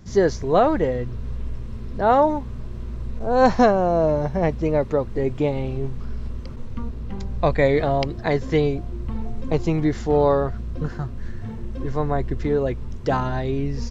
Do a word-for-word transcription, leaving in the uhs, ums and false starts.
Just loaded? No? Uh, I think I broke the game. Okay, um, I think, I think before, before my computer like dies,